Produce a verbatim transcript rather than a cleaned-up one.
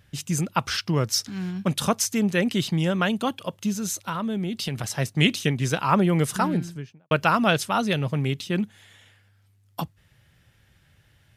diesen Absturz. Mhm. Und trotzdem denke ich mir, mein Gott, ob dieses arme Mädchen, was heißt Mädchen, diese arme junge Frau mhm. inzwischen, aber damals war sie ja noch ein Mädchen, ob